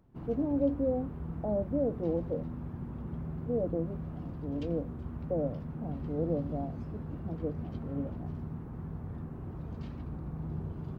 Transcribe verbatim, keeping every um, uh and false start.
你看这些呃掠夺者，掠夺是抢夺掠的抢夺人的，不只看这抢夺人啊。